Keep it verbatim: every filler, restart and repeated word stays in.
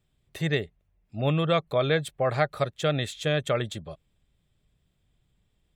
ଥିରେ ମୁନୁର କଲେଜ୍ ପଢ଼ା ଖର୍ଚ୍ଚ ନିଶ୍ଚୟ ଚଳିଯିବ ।